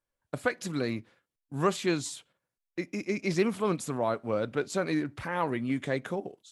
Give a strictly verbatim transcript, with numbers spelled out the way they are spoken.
effectively Russia's, is influence the right word, but certainly power in U K courts?